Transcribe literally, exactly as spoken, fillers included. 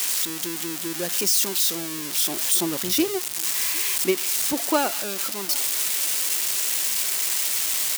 de, de, de, de la question de son, son, son origine. Mais pourquoi, euh, comment dire,